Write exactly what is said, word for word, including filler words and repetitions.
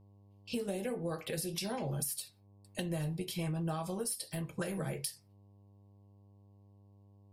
He later worked as a journalist and then became a novelist and playwright.